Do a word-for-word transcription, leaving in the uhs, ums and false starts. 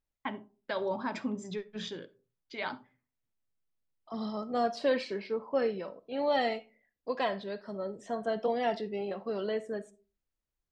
看的文化冲击就是这样。哦，那确实是会有，因为我感觉可能像在东亚这边也会有类似的